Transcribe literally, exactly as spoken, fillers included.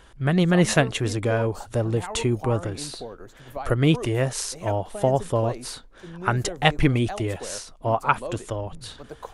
Many, many centuries ago, there lived two brothers, Prometheus, or Forethought, and Epimetheus, or Afterthought.